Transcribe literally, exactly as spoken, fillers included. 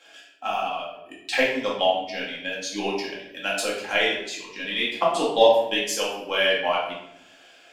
uh, taking the long journey, and then it's your journey, and that's okay that it's your journey. And it comes a lot from being self-aware, in my opinion.